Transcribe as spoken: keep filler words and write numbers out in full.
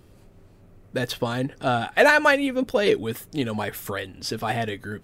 that's fine. Uh, and I might even play it with, you know, my friends if I had a group